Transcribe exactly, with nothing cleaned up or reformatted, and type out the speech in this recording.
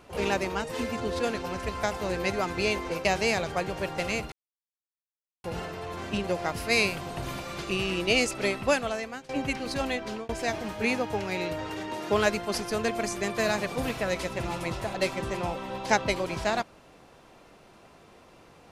En las demás instituciones, como es el caso de Medio Ambiente, A D, a la cual yo pertenezco, Indocafé y Nespre, bueno, las demás instituciones no se ha cumplido con el con la disposición del presidente de la República de que se nos aumenta, de que se nos categorizara.